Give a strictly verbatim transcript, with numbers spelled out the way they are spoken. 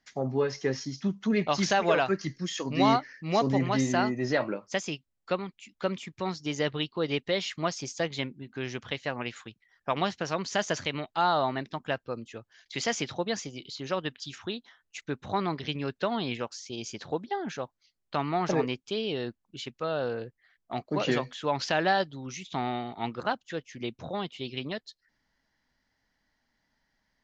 framboise, cassis, tout, tous les petits ça, fruits voilà. un peu qui poussent sur des, moi, moi, sur pour des, moi, des, ça, des herbes. Là. Ça, c'est comme tu, comme tu penses des abricots et des pêches, moi, c'est ça que, j'aime, que je préfère dans les fruits. Alors moi, par exemple, ça, ça serait mon A en même temps que la pomme, tu vois. Parce que ça, c'est trop bien, c'est ce genre de petits fruits, tu peux prendre en grignotant et genre, c'est, c'est trop bien, genre. T'en manges ah, en ouais. été, euh, je sais pas, euh, en quoi, okay. genre que ce soit en salade ou juste en, en grappe, tu vois, tu les prends et tu les grignotes.